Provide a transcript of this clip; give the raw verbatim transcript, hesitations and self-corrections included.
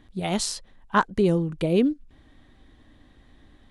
Yes, at the old game.